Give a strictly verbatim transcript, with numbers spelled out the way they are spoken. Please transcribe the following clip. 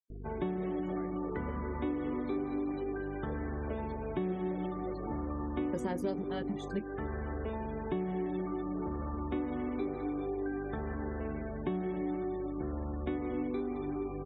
Das heißt, wir sind relativ strikt.